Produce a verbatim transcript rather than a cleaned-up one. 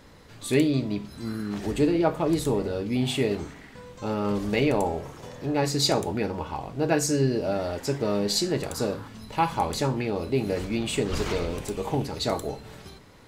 所以你嗯，我觉得要靠一所的晕眩，呃，没有，应该是效果没有那么好。那但是呃，这个新的角色，它好像没有令人晕眩的这个这个控场效果。